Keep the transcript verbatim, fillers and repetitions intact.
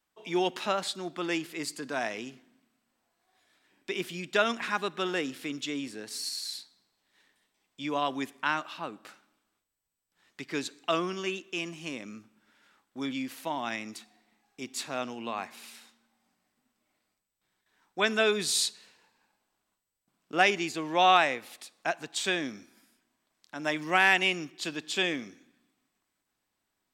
your personal belief is today, but if you don't have a belief in Jesus, you are without hope, because only in him will you find eternal life. When those ladies arrived at the tomb and they ran into the tomb,